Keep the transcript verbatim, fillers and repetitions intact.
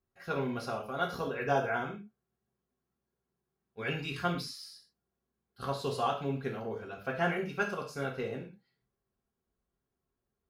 اكثر من مسار. فانا ادخل اعداد عام وعندي خمس تخصصات ممكن اروح لها. فكان عندي فتره سنتين